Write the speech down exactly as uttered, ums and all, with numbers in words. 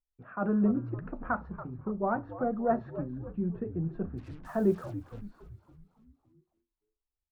had a limited capacity for widespread rescue due to insufficient helicopters.